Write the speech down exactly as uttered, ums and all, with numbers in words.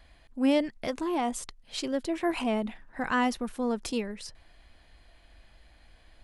When, at last, she lifted her head, her eyes were full of tears.